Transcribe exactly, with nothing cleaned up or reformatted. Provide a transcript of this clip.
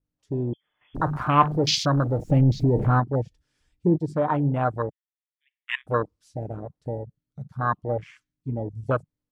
to accomplish some of the things he accomplished, he would just say, I never, ever set out to accomplish, you know, the